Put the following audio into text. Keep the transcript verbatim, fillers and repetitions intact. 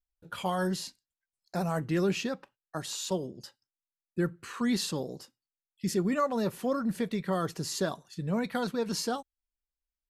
cars at our dealership are sold. They're pre-sold. He said, we normally have four hundred fifty cars to sell. He said, you know how many cars we have to sell?